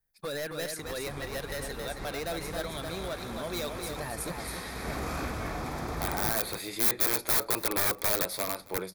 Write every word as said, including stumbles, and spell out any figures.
Poder ver si podías meterte a ese lugar para ir a visitar a un amigo, a tu novia o cosas así. Ah, eso sí, sí, todo estaba controlado todas las zonas por esto.